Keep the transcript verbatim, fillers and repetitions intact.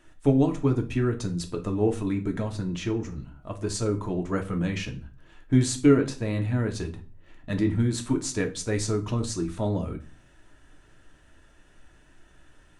For what were the Puritans but the lawfully begotten children of the so-called Reformation, whose spirit they inherited, and in whose footsteps they so closely followed?